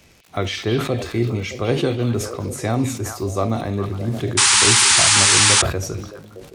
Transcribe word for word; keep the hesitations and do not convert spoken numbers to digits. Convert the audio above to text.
Als stellvertretende Sprecherin des Konzerns ist Susanne eine beliebte Gesprächspartnerin der Presse.